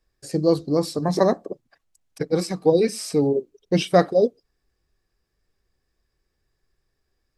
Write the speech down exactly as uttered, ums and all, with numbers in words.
سي بلس بلس مثلا، تدرسها كويس وتخش فيها كويس.